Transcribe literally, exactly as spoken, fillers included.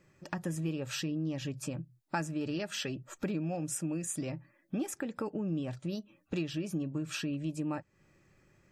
от озверевшей нежити. Озверевшей в прямом смысле. Несколько умертвий, при жизни бывшие, видимо,